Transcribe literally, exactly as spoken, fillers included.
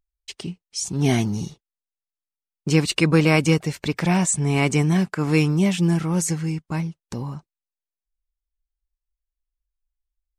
с няней. Девочки были одеты в прекрасные, одинаковые, нежно-розовые пальто.